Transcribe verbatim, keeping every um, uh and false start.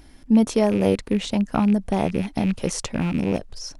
Mitya laid Grushenka on the bed and kissed her on the lips.